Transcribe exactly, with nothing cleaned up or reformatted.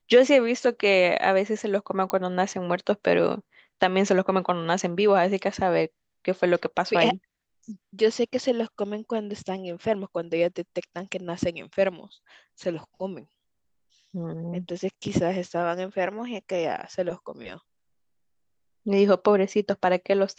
Yo sí he visto que a veces se los comen cuando nacen muertos, pero también se los comen cuando nacen vivos, así que a saber qué fue lo que pasó Fíjate, ahí. yo sé que se los comen cuando están enfermos, cuando ellos detectan que nacen enfermos, se los comen. Mm. Entonces quizás estaban enfermos y que ya se los comió. Le dijo, pobrecitos, ¿para qué los